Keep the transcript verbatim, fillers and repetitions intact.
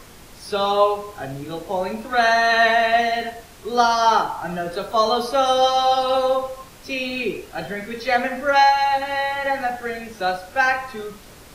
So, a needle pulling thread. La, a note to follow. So, tea, a drink with jam and bread. And that brings us back to